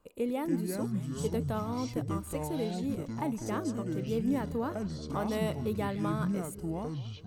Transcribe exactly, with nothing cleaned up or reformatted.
Éliane Dussault, qui est doctorante en sexologie à l'U Q A M, donc bienvenue à toi. On a également